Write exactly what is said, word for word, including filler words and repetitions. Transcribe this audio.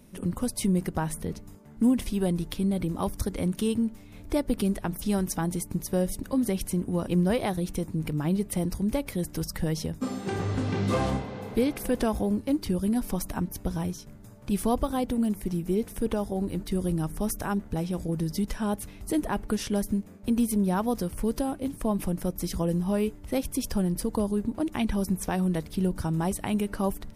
und Kostüme gebastelt. Nun fiebern die Kinder dem Auftritt entgegen. Der beginnt am vierundzwanzigsten zwölften um sechzehn Uhr im neu errichteten Gemeindezentrum der Christuskirche. Wildfütterung im Thüringer Forstamtsbereich. Die Vorbereitungen für die Wildfütterung im Thüringer Forstamt Bleicherode-Südharz sind abgeschlossen. In diesem Jahr wurde Futter in Form von vierzig Rollen Heu, sechzig Tonnen Zuckerrüben und eintausendzweihundert Kilogramm Mais eingekauft.